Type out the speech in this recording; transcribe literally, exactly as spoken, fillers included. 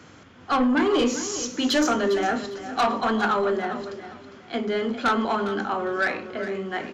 Oh, mine is peaches on the left, of on our left, and then plum on our right, and then like